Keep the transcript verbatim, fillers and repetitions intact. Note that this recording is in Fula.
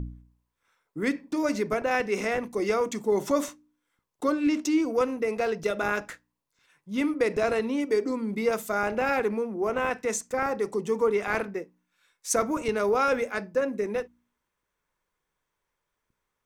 wittoji baɗaɗi hen ko yawti ko fof kolliti wonde ngal jaɓaka. Yimɓe daraniɓe ɗum mbiya fandare mum wona teskade ko jogori arde, sabu ina wawi addande neɗɗo